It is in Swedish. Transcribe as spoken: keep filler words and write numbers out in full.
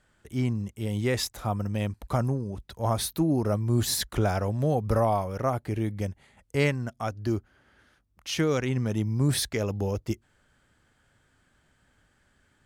in i en gästhamn med en kanot och ha stora muskler och må bra och rak i ryggen än att du kör in med din muskelbåt i